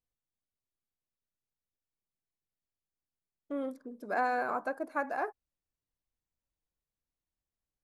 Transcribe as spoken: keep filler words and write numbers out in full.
مم. بتبقى اعتقد حادقة.